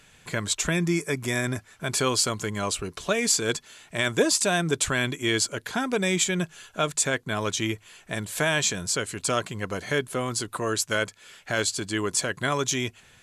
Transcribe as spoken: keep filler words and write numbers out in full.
becomes trendy again until something else replaces it. And this time the trend is a combination of technology and fashion. So if you're talking about headphones, of course, that has to do with technology.